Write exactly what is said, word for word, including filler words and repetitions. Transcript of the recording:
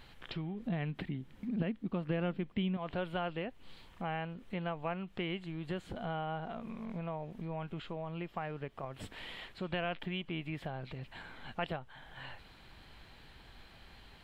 two and three, right? Because there are fifteen authors are there, and in a one page you just uh, you know you want to show only five records, so there are three pages are there. Acha,